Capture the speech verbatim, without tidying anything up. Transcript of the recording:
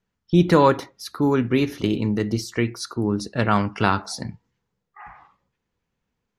He taught school briefly in the district schools around Clarkson.